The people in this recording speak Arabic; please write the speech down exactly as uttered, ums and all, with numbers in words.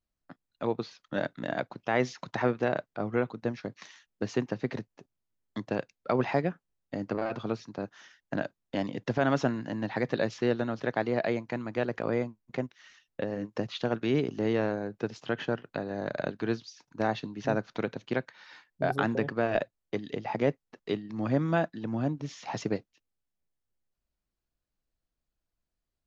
هو بص، ما- ما- كنت عايز كنت حابب ده اقول لك قدام شويه. بس انت فكره، انت اول حاجه، يعني انت بعد خلاص انت، انا يعني اتفقنا مثلا ان الحاجات الاساسيه اللي انا قلت لك عليها ايا كان مجالك او ايا كان آه، انت هتشتغل بايه، اللي هي داتا ستراكشر الجوريزمز، ده عشان مم. بيساعدك في طريقه تفكيرك. آه، بالظبط اه. عندك بقى ال- الحاجات المهمه لمهندس حاسبات.